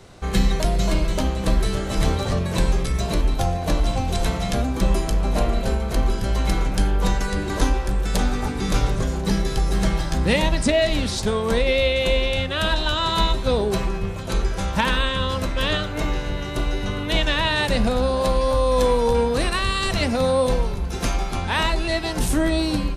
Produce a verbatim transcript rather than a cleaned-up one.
Let me tell you a story not long ago, high on a mountain in Idaho, in Idaho, I was living free.